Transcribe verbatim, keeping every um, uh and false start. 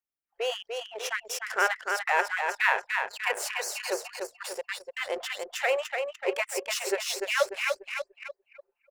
being trained kind of comes back, back, back, back. It gets used to, to, to, to the and training, training, it gets, it gets,